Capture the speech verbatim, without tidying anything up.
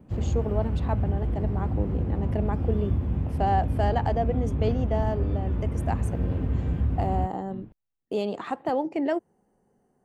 في الشغل وانا مش حابه ان انا اتكلم معاكم، يعني انا اتكلم معاكم ليه؟ فلا ده بالنسبه لي ده التكست احسن يعني. يعني حتى ممكن لو